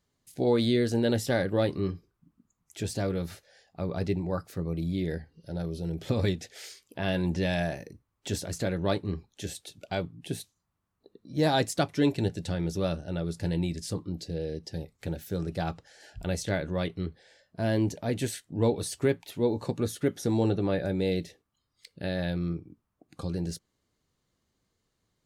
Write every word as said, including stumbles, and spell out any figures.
four years, and then I started writing just out of, I, I didn't work for about a year and I was unemployed, and uh, just, I started writing just, I just, yeah, I'd stopped drinking at the time as well, and I was kind of needed something to, to kind of fill the gap, and I started writing, and I just wrote a script, wrote a couple of scripts, and one of them I, I made um, called In This